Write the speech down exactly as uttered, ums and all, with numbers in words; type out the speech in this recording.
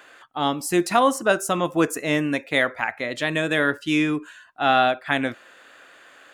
Um, so tell us about some of what's in the care package. I know there are a few uh, kind of